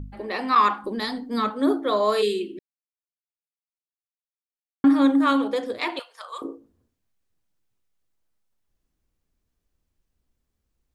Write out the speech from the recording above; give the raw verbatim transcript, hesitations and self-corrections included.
cũng đã ngọt, cũng đã ngọt nước rồi. Hơn không? Tụi tôi thử áp dụng thử.